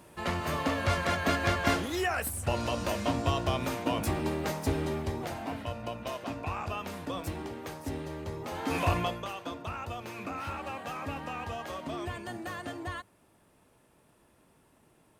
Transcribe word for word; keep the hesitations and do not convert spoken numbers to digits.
Yes! Bum, bum, bum, bum, bum, bum, bum. Bum, bum, bum, bum, bum, bum. Bum, bum, bum, bum, bum, bum, bum, bum, bum.